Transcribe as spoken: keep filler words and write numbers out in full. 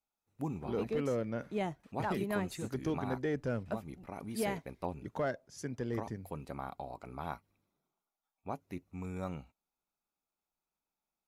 วุ่นวาย little pillow and that yeah that would be nice you could talk in the daytime ว่ามีพระวิเศษเป็นต้น you're quite scintillating เพราะคนจะมาออกกันมากวัดติดเมือง